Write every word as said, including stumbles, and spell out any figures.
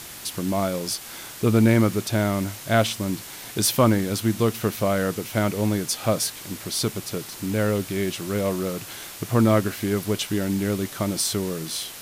for miles, though the name of the town, Ashland, is funny, as we looked for fire but found only its husk and precipitate, narrow-gauge railroad, the pornography of which we are nearly connoisseurs.